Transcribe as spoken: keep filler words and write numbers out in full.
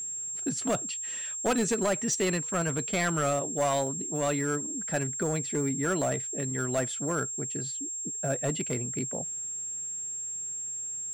as much. What is it like to stand in front of a camera while while you're kind of going through your life and your life's work, which is uh, educating people?